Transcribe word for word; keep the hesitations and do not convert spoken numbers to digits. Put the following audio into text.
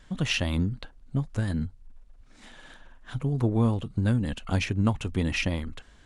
Not ashamed, not then. Had all the world known it, I should not have been ashamed.